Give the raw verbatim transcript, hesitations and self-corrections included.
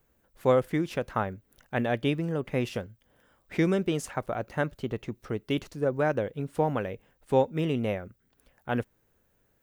For a future time and a given location, human beings have attempted to predict the weather informally for millennia, and